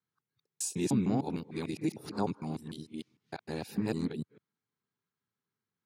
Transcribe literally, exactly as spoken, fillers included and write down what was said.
Ces membres ont été présentement liés à la famille.